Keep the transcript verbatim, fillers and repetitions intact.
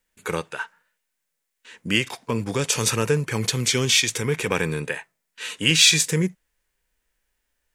그렇다. 미 국방부가 전산화된 병참 지원 시스템을 개발했는데 이 시스템이